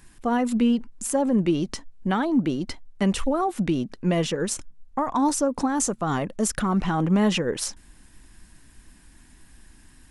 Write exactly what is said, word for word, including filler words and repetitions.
five beat, seven beat, nine beat, and twelve beat measures are also classified as compound measures.